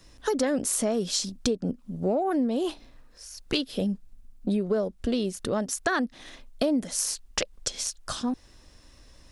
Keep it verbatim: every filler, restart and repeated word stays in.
I don't say she didn't warn me. Speaking, you will please to understand, in the strictest con...